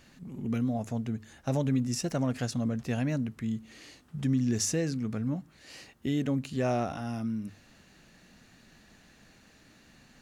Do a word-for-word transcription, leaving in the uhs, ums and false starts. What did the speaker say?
globalement avant, de, avant deux mille dix-sept, avant la création de Normale Terre et Mer, depuis deux mille seize globalement. Et donc il y a un...